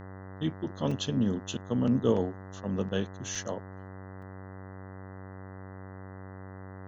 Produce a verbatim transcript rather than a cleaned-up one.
People continued to come and go from the baker's shop.